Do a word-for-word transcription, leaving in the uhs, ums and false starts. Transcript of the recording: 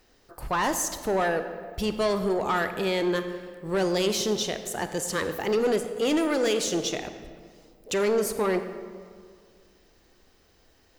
request for people who are in relationships at this time. If anyone is in a relationship during this quarantine,